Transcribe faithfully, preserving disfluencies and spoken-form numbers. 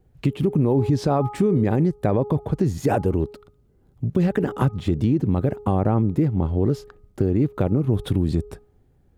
کچنک نو حساب چھ میانہ توقع کھوتہٕ زیادٕ رُت۔ بہٕ ہیٚکہٕ نہٕ اتھ جدید مگر آرام دہ ماحولس تعریف کرنہ رُس روٗزتھ۔